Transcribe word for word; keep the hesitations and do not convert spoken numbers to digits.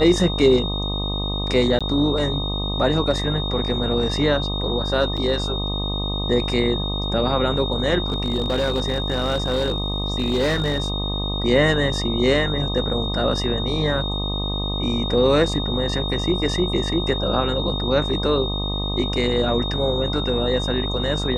dices que, que ya tú en varias ocasiones, porque me lo decías por WhatsApp y eso, de que estabas hablando con él, porque yo en varias ocasiones te daba a saber si vienes, vienes, si vienes, te preguntaba si venías y todo eso, y tú me decías que sí, que sí, que sí, que estabas hablando con tu jefe y todo, y que a último momento te vaya a salir con eso. Y